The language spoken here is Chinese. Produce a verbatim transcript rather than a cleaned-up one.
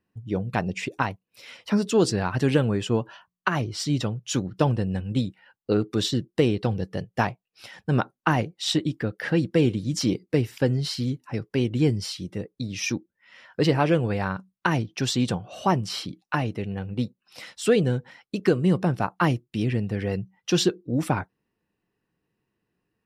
勇敢的去爱。像是作者啊，他就认为说，爱是一种主动的能力，而不是被动的等待。那么爱是一个可以被理解、被分析还有被练习的艺术。而且他认为啊，爱就是一种唤起爱的能力。所以呢，一个没有办法爱别人的人，就是无法